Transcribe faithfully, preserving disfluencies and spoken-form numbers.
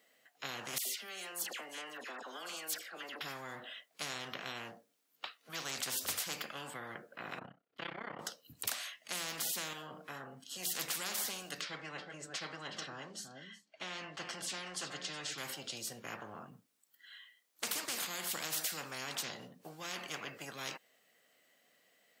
uh, the Assyrians and then the Babylonians come into power and uh, really just take over uh, their world. And so um, he's addressing the turbulent, these turbulent times and the concerns of the Jewish refugees in Babylon. It can be hard for us to imagine what it would be like